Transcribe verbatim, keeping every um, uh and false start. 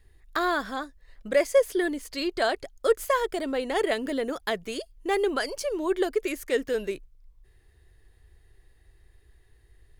ఆహా! బ్రస్సెల్స్లోని street art ఉత్సాహకరమైన రంగులను అద్ది నన్ను మంచి మూడ్లోకి తీసుకెళ్తుంది.